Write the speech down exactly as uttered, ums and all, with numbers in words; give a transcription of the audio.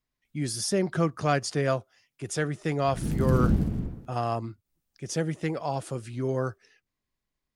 Use the same code Clydesdale. Gets everything off your, um, gets everything off of your